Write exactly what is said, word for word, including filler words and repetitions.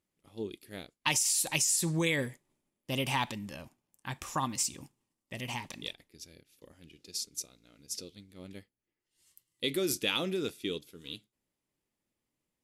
Holy crap. I, I swear that it happened, though. I promise you that it happened. Yeah, because I have four hundred distance on now, and it still didn't go under. It goes down to the field for me.